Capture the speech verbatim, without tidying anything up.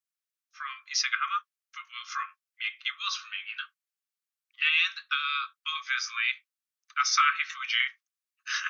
from Isagama, well, from it was from Mingina, and uh, obviously Asahi Fuji.